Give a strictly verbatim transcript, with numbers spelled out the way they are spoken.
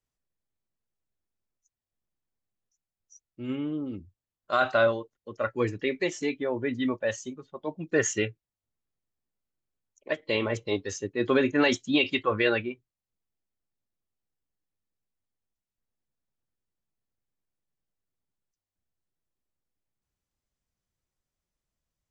Hum. Ah, tá. o- Outra coisa. Eu tenho P C que eu vendi meu P S cinco, eu só tô com P C. Mas tem, mas tem P C. Eu tô vendo que tem na Steam aqui, tô vendo aqui.